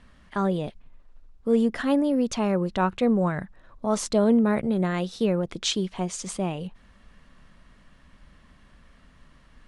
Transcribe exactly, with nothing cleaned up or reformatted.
Elliot, will you kindly retire with Doctor Moore, while Stone, Martin, and I hear what the chief has to say?